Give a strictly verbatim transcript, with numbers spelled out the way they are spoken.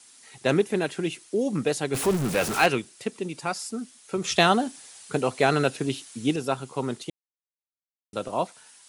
damit wir natürlich oben besser gefunden werden. Also tippt in die Tasten, fünf Sterne. Könnt auch gerne natürlich jede Sache kommentieren da drauf.